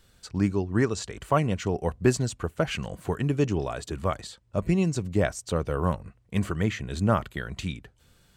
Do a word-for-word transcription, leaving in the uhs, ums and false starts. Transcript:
legal, real estate, financial, or business professional for individualized advice. Opinions of guests are their own. Information is not guaranteed.